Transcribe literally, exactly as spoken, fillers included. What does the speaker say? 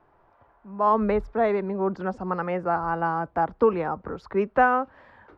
Bon vespre i benvinguts una setmana més a la tertúlia proscrita.